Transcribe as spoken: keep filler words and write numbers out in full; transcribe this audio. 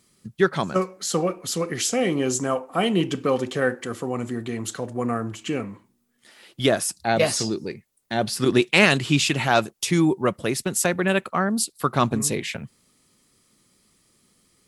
Your comment. So, so what? So what you're saying is now I need to build a character for one of your games called One Armed Jim. Yes, absolutely, yes. absolutely, and he should have two replacement cybernetic arms for compensation.